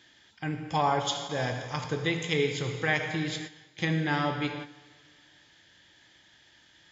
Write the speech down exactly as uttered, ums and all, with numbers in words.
and parts that, after decades of practice, can now be